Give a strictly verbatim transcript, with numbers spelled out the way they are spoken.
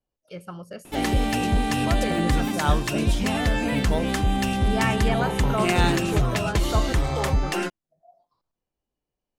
essa moça é séria. E aí elas trocam de corpo, elas trocam de corpo.